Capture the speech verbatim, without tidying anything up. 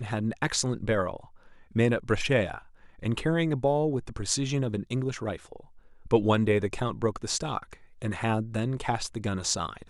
had an excellent barrel, made at Brescia, and carrying a ball with the precision of an English rifle. But one day the Count broke the stock, and had then cast the gun aside.